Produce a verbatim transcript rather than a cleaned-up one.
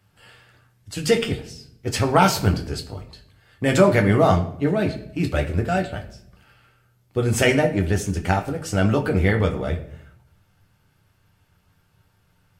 It's ridiculous. It's harassment at this point. Now, don't get me wrong, you're right, he's breaking the guidelines. But in saying that, you've listened to Catholics, and I'm looking here, by the way,